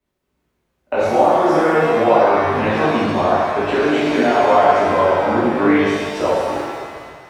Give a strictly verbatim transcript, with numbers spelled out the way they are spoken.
As long as there is water in a cooking pot, the turkey cannot rise above one hundred degrees Celsius.